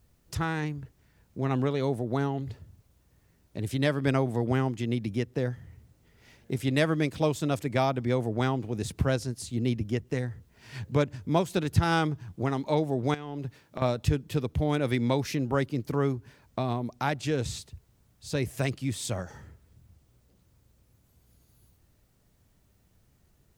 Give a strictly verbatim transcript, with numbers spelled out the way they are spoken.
time when I'm really overwhelmed. And if you've never been overwhelmed, you need to get there. If you've never been close enough to God to be overwhelmed with His presence, you need to get there. But most of the time when I'm overwhelmed uh, to, to the point of emotion breaking through, um, I just say, thank you, sir.